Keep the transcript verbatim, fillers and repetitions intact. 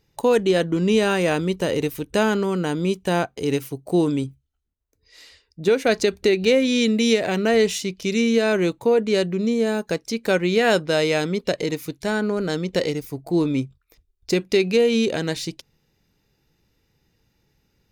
kodi ya dunia ya mita elfu tano na mita elfu kumi. Joshua Cheptegei ndiye anayeshikilia rekodi ya dunia katika riadha ya mita elfu tano na mita elfu kumi. Cheptegei anashikilia